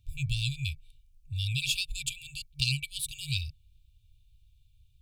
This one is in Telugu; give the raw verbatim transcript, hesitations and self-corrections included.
బాగుంది. మంగళ షాపుకొచ్చే ముందు తలంటి పోసుకున్నారా?